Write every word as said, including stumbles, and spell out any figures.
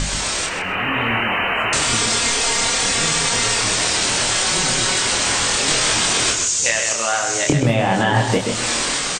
Mega nada.